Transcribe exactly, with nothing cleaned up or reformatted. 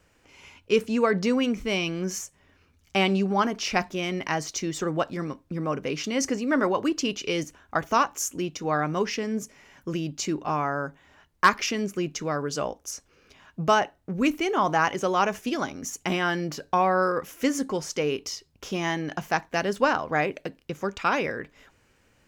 If you are doing things and you want to check in as to sort of what your your motivation is, because you remember what we teach is our thoughts lead to our emotions, lead to our actions, lead to our results. But within all that is a lot of feelings, and our physical state can affect that as well, right? If we're tired,